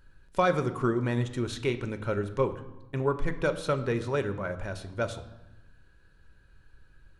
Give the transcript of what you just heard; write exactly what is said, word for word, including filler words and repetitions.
Five of the crew managed to escape in the cutter's boat and were picked up some days later by a passing vessel.